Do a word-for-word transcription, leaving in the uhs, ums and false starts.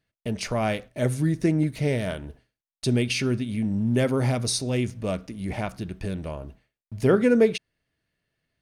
and try everything you can to make sure that you never have a slave buck that you have to depend on. They're going to make